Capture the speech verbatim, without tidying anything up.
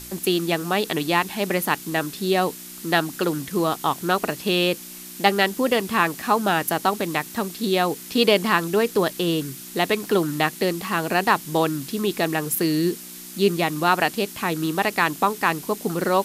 จีนยังไม่อนุญาตให้บริษัทนำเที่ยวนำกลุ่มทัวร์ออกนอกประเทศดังนั้นผู้เดินทางเข้ามาจะต้องเป็นนักท่องเที่ยวที่เดินทางด้วยตัวเองและเป็นกลุ่มนักเดินทางระดับบนที่มีกำลังซื้อยืนยันว่าประเทศไทยมีมาตรการป้องกันควบคุมโรค